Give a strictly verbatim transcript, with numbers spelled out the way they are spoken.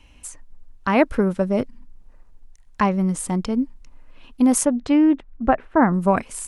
I approve of it, Ivan assented, in a subdued but firm voice.